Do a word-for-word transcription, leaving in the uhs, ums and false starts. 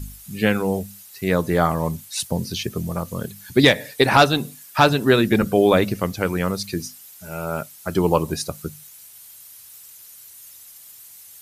general T L D R on sponsorship and what I've learned. But yeah, it hasn't hasn't really been a ball ache, if I'm totally honest, because uh, I do a lot of this stuff with